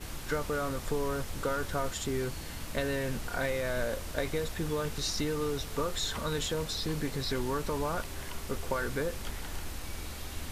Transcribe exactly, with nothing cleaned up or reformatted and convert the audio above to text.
drop it on the floor, guard talks to you, and then I uh, I guess people like to steal those books on the shelves too because they're worth a lot, or quite a bit.